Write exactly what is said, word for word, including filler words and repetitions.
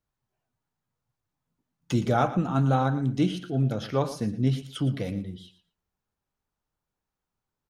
Die Gartenanlagen dicht um das Schloss sind nicht zugänglich.